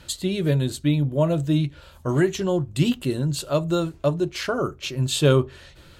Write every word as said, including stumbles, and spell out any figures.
Stephen as being one of the original deacons of the of the church. And so